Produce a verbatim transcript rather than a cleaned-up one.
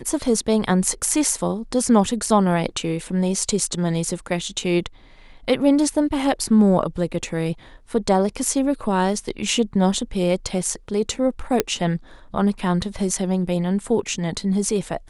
of his being unsuccessful does not exonerate you from these testimonies of gratitude. It renders them perhaps more obligatory, for delicacy requires that you should not appear tacitly to reproach him on account of his having been unfortunate in his effort